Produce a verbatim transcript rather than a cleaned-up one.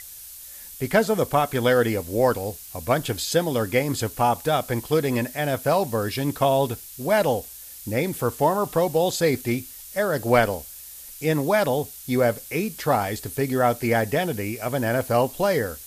Because of the popularity of Wordle, a bunch of similar games have popped up, including an N F L version called Weddle, named for former Pro Bowl safety Eric Weddle. In Weddle, you have eight tries to figure out the identity of an N F L player.